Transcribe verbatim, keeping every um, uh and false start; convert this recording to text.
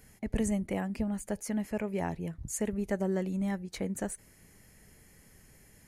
È presente anche una stazione ferroviaria, servita dalla linea Vicenza.